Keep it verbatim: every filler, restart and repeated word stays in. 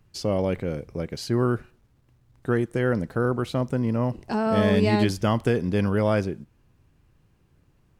saw like a like a sewer grate there in the curb or something, you know, oh, and yeah. you just dumped it and didn't realize it